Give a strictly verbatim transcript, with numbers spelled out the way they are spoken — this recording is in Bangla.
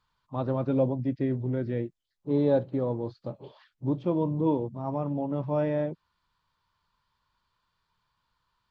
মাঝে মাঝে লবণ দিতে ভুলে যাই, এই আর কি অবস্থা। বুঝছো বন্ধু, আমার মনে হয়